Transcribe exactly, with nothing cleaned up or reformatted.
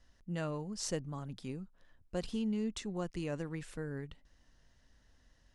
"No," said Montague, but he knew to what the other referred.